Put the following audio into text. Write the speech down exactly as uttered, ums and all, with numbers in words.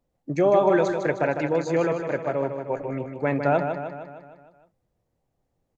Yo hago los preparativos, yo los preparo por mi cuenta.